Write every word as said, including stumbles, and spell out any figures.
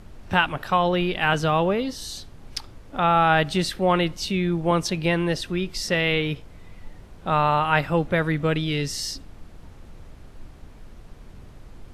Pat McCauley, as always. I uh, just wanted to once again this week say uh, I hope everybody is